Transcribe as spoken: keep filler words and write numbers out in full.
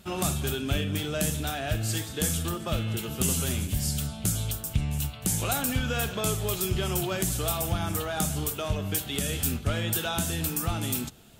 Lunch that had made me late, and I had six decks for a boat to the Philippines. Well, I knew that boat wasn't gonna wait, so I wound her out for a dollar fifty-eight and prayed that I didn't run into